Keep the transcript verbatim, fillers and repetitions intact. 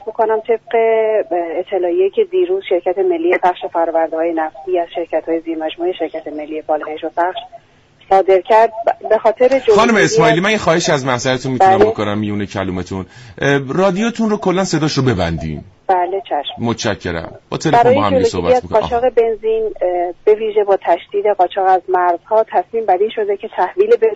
بکنم طبق اطلاعیه‌ای که دیروز شرکت ملی بخش فرآورده‌های نفتی از شرکت‌های زیرمجموعه شرکت ملی پالایش و بخش صادر کرد به خاطر جلوگیری. خانم اسماعیلی من یه خواهش از محضرتون میتونم بله. بکنم میونه کلمتون رادیوتون رو کلا صداش رو ببندیم. بله چشم. متشکرم. با تلفن با هم یه صحبت می‌کنم. قاچاق بنزین به ویژه با تشدید قاچاق از مرزها تصمیم بر این شده که تحویل